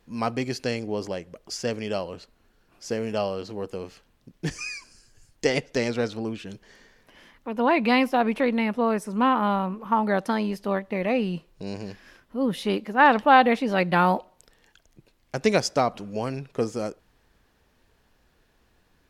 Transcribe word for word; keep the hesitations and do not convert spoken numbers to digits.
my biggest thing was like seventy dollars. seventy dollars worth of Dance Dance Revolution. But the way GameStop be treating their employees, because my um, homegirl Tanya used to work there, they, mm-hmm. oh shit, because I had applied there, she's like, don't. I think I stopped one, because I,